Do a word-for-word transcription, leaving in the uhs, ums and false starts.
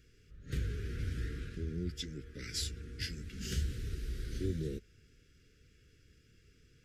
Um último passo juntos rumo ao